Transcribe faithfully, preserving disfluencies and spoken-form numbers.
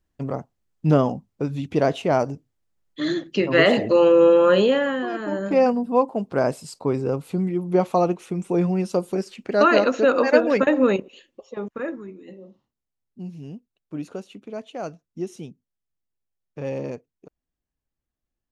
Lembrar. Não, eu vi pirateado. Que Não gostei. Ué, por quê? vergonha! Eu não vou comprar essas coisas. O filme, já falaram que o filme foi ruim, eu só fui assistir Foi, pirateado o porque o filme, o filme era filme ruim. foi ruim. O filme foi ruim mesmo. Uhum. Por isso que eu assisti pirateado. E assim, é,